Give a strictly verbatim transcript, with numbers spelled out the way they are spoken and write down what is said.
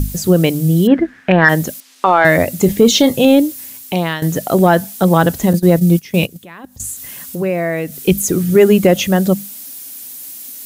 women need and are deficient in. And a lot, a lot of times we have nutrient gaps where it's really detrimental